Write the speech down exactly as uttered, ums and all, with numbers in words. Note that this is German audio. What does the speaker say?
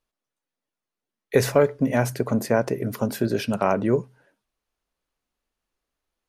Es folgten erste Konzerte im französischen Radio.